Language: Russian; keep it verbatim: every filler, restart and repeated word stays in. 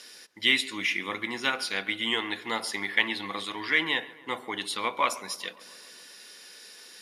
Действующий в Организации Объединенных Наций механизм разоружения находится в опасности.